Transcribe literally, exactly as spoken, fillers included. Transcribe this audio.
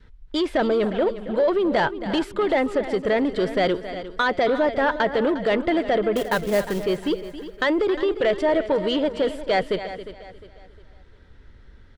ఈ సమయంలో Govinda disco dancer చిత్రాన్ని చూశారు. ఆ తరువాత అతను గంటల తరబడి అభ్యాసం చేసి అందరికీ ప్రచారపు విహెచ్ఎస్ క్యాసెట్